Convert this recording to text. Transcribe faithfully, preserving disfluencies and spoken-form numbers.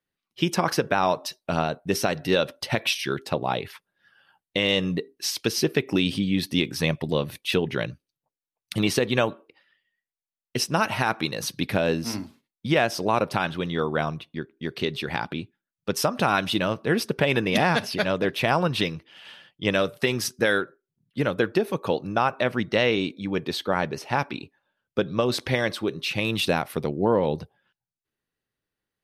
he talks about uh, this idea of texture to life. And specifically, he used the example of children. And he said, you know, it's not happiness because, mm. yes, a lot of times when you're around your, your kids, you're happy. But sometimes, you know, they're just a pain in the ass. You know, they're challenging, you know, things they're, you know, they're difficult. Not every day you would describe as happy, but most parents wouldn't change that for the world.